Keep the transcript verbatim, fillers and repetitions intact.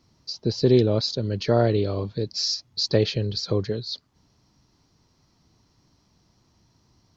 The city lost a majority of its stationed soldiers.